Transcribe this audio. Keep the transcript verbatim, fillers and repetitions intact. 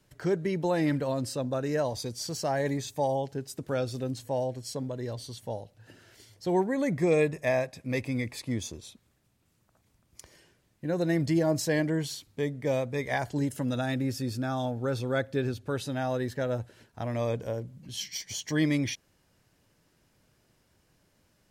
could be blamed on somebody else. It's society's fault. It's the president's fault. It's somebody else's fault. So we're really good at making excuses. You know the name Deion Sanders, big uh, big athlete from the nineties. He's now resurrected. His personality's got a, I don't know, a, a streaming